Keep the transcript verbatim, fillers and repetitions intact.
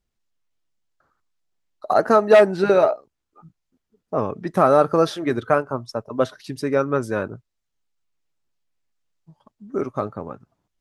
Kankam yancı, tamam, bir tane arkadaşım gelir kankam zaten. Başka kimse gelmez yani. Buyur kankam hadi.